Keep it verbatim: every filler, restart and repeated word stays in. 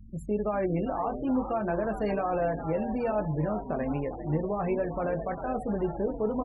சீர்காழியில் அதிமுக நகர செயலாளர் எல் பி ஆர் வினோத் தலைமையில் நிர்வாகிகள் பலர் பட்டாசு வெடித்து பொதுமக்கள்